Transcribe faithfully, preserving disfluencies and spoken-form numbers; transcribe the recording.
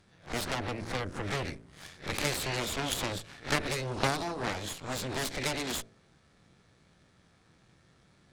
has now been declared for duty. The K C S O says Deputy Ubaldo Rice was investigating a